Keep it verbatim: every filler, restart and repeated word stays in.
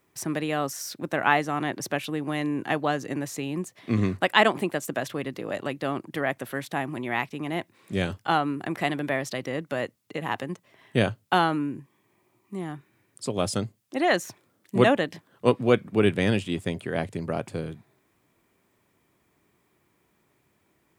somebody else with their eyes on it, especially when I was in the scenes. Mm-hmm. Like, I don't think that's the best way to do it. Like, don't direct the first time when you're acting in it. Yeah. Um, I'm kind of embarrassed I did, but it happened. Yeah. Um, yeah. It's a lesson. It is. What, Noted. What, what what advantage do you think your acting brought to